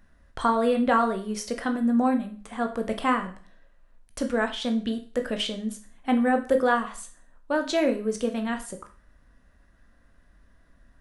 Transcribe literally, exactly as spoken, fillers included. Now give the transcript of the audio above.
Polly and Dolly used to come in the morning to help with the cab, to brush and beat the cushions and rub the glass, while Jerry was giving us a